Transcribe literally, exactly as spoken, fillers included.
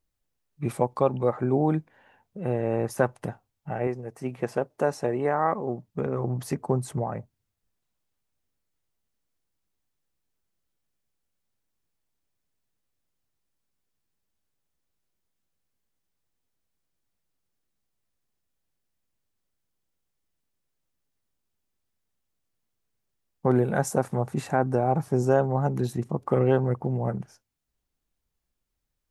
بيفكر بحلول آه ثابتة، عايز نتيجة ثابتة سريعة وب- وبسيكونس معين. وللأسف ما فيش حد يعرف ازاي المهندس يفكر غير ما يكون مهندس.